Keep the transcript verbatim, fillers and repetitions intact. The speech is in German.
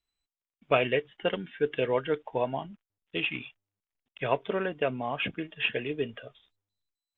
Bei letzterem führte Roger Corman Regie; die Hauptrolle der Ma spielte Shelley Winters.